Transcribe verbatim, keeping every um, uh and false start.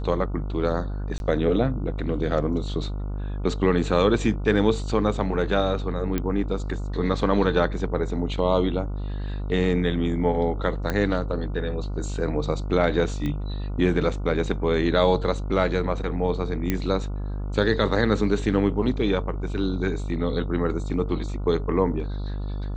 toda la cultura española, la que nos dejaron nuestros los colonizadores, y tenemos zonas amuralladas, zonas muy bonitas, que es una zona amurallada que se parece mucho a Ávila. En el mismo Cartagena también tenemos pues hermosas playas, y, y desde las playas se puede ir a otras playas más hermosas en islas. O sea que Cartagena es un destino muy bonito, y aparte es el destino, el primer destino turístico de Colombia.